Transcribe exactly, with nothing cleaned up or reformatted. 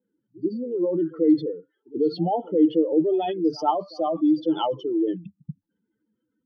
This is an eroded crater, with a small crater overlying the south-southeastern outer rim.